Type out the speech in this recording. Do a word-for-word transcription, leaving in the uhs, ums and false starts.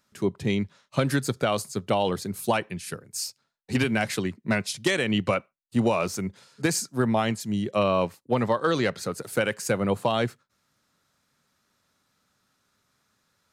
to obtain hundreds of thousands of dollars in flight insurance. He didn't actually manage to get any, but he was. And this reminds me of one of our early episodes at FedEx seven oh five.